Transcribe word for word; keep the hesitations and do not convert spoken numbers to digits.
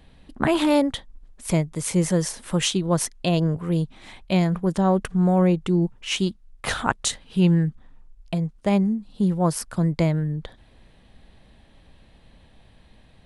"My hand," said the scissors, for she was angry, and without more ado she cut him, and then he was condemned.